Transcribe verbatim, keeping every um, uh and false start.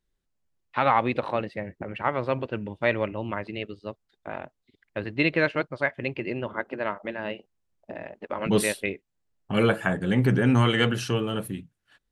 حاجة عبيطة خالص يعني، فمش عارف اظبط البروفايل ولا هم عايزين ايه بالظبط. فلو تديني كده شوية نصايح في لينكد ان وحاجات كده انا هعملها ايه، آه، تبقى عملت فيها بص، خير. هقول لك حاجه، لينكد ان هو اللي جاب لي الشغل اللي انا فيه.